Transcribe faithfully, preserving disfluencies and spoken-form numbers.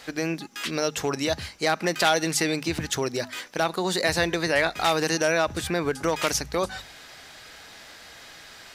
दिन मतलब छोड़ दिया या आपने चार दिन सेविंग की फिर छोड़ दिया, फिर आपका कुछ ऐसा इंटरफेस आएगा। आप इधर से डायरेक्ट आप उसमें विड्रॉ कर सकते हो।